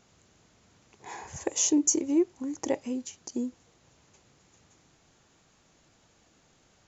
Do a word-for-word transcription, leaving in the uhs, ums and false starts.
фэшн тв ультра эйч ди